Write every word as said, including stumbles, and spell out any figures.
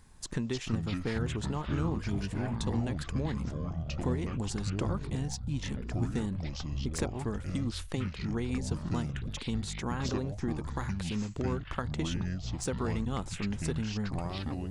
This condition of affairs was not known, however, until next morning, for it was as dark as Egypt within, except for a few faint rays of light which came straggling through the cracks in the board partition separating us from the sitting room.